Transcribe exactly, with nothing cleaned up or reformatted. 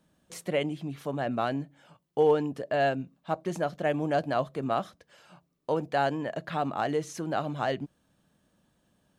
Jetzt trenne ich mich von meinem Mann und ähm, habe das nach drei Monaten auch gemacht. Und dann kam alles so nach einem halben